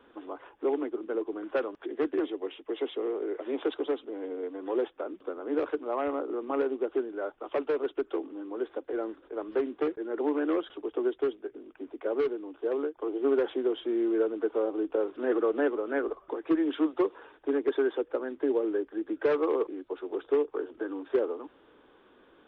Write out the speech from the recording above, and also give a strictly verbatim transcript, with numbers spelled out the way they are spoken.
Luego me, me lo comentaron. ¿Qué, qué pienso? Pues pues eso, a mí esas cosas me, me molestan. A mí la, la, la mala educación y la, la falta de respeto me molesta. Eran, eran veinte energúmenos, supuesto que esto es de, criticable, denunciable, porque ¿qué hubiera sido si hubieran empezado a gritar negro, negro, negro? Cualquier insulto tiene que ser exactamente igual de criticado y, por supuesto, pues denunciado, ¿no?